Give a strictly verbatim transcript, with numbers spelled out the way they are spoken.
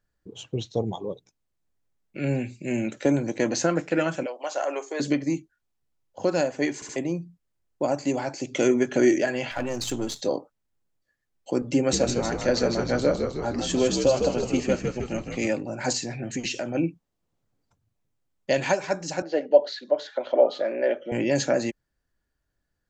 سوبر ستار مع الوقت. امم امم بتكلم في كده، بس انا بتكلم مثلا لو مثلا قالوا فيسبوك دي خدها يا فريق فلاني، وهات لي وهات لي كارير كارير يعني حاليا سوبر ستار. خد دي مثلا مع كذا مع كذا، هات لي سوبر ستار اعتقد فيه فيها ممكن اوكي يلا انا حاسس ان احنا مفيش امل. يعني حد حد حد زي البوكس البوكس كان خلاص يعني يانس كان عايز